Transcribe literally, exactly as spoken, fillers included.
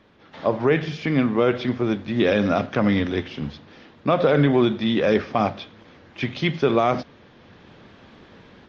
of registering and voting for the D A in the upcoming elections. Not only will the D A fight to keep the lights